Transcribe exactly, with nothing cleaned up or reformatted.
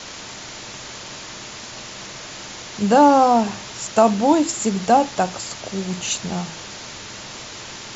да с тобой всегда так скучно